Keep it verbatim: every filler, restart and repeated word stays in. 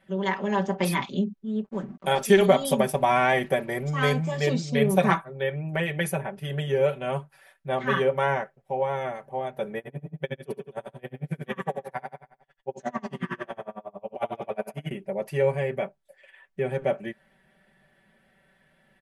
รู้แล้วว่าเราจะไปไหนที่ญี่ปุ่นโอเคอ่าเที่ยวแบบสบายๆแต่เน้นใช่เน้นเที่ยวเน้นชิเน้นสถาลๆค่ะนเน้นไม่ไม่สถานที่ไม่เยอะเนาะนะไม่เยอะค่ะมากเพราะว่าเพราะว่าแต่เน้นเป็นจุดนะเน้นเน้นโฟค่ะกัสโฟกัสใช่ที่ค่ะเอ่อวันละวันละที่แต่ว่าเที่ยวให้แบบเที่ยวให้แบบ